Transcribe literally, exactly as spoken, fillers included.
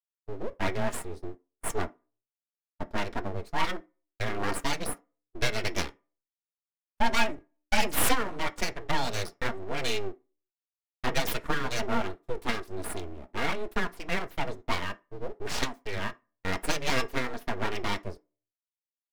regular season slump. They played a couple weeks later, here in Las Vegas, did it again. So they've, they've shown their capabilities of winning against the quality opponent two times in the same year. Now, you talk to Merritt is better, healthier. Uh, Tavion Thomas, the running back, is